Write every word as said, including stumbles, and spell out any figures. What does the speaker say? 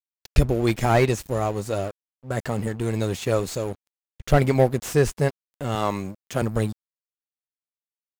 couple week hiatus where I was uh, back on here doing another show. So trying to get more consistent, um, trying to bring